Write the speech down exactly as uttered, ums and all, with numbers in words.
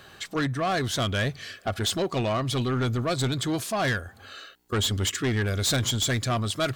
Roxbury Drive Sunday after smoke alarms alerted the resident to a fire. The person was treated at Ascension Saint Thomas Medical